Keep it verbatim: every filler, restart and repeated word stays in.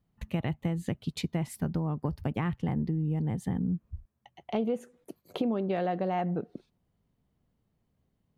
keretezze kicsit ezt a dolgot, vagy átlendüljön ezen? Egyrészt kimondja legalább